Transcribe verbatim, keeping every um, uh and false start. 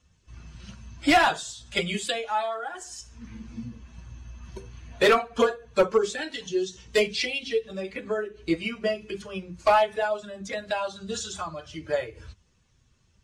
Yes. Can you say I R S? They don't put the percentages, they change it and they convert it. If you make between five thousand and ten thousand, this is how much you pay.